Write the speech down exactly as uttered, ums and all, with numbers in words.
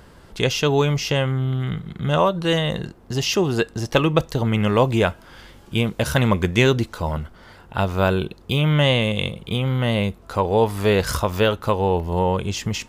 יש אירועים שהם מאוד, זה שוב, זה, זה תלוי בטרמינולוגיה, אם, איך אני מגדיר דיכאון. אבל אם, אם קרוב, חבר קרוב, או איש משפחה,